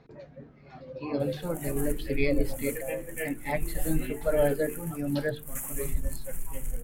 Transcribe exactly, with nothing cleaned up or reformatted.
He also develops real estate and acts as a supervisor to numerous corporations.